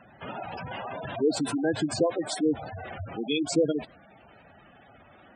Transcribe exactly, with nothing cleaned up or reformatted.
This, as you mentioned, Celtics with the game seven.